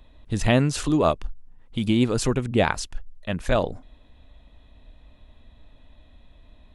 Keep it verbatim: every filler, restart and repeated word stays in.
His hands flew up, he gave a sort of gasp, and fell.